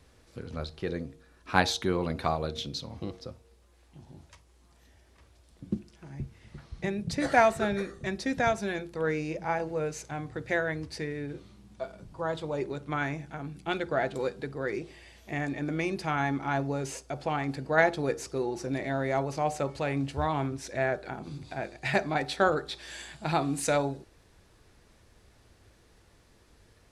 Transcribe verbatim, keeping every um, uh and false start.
There was a kid in high school and college and so on. Hmm. So. Hi. In two thousand, in two thousand three, I was um, preparing to uh, graduate with my um, undergraduate degree. And in the meantime, I was applying to graduate schools in the area. I was also playing drums at, um, at, at my church. Um, so